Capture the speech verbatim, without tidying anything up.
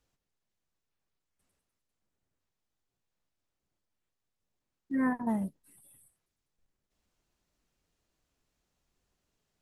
ใช่